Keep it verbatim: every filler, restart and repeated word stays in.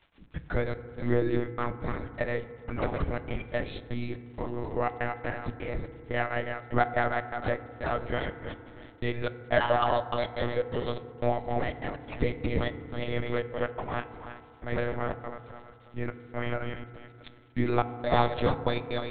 Because really I'm going to say, I know what's like in S P, or right out there, yeah, right out, right out, right out, right out, right out. They look at all of it, normal, they do it, maybe with what I want, you know, you like out your way.